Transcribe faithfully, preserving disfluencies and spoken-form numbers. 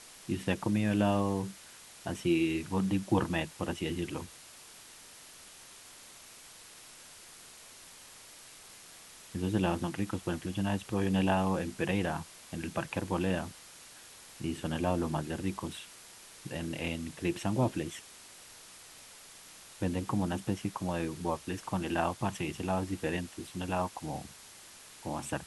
¿Y usted ha comido helado así gu- de gourmet, por así decirlo? Esos helados son ricos. Por ejemplo, yo una vez probé un helado en Pereira, en el Parque Arboleda, y son helados lo más de ricos. En, en Crepes and Waffles. Venden como una especie como de waffles con helado, parce, y ese helado es diferente. Es un helado como, como bastante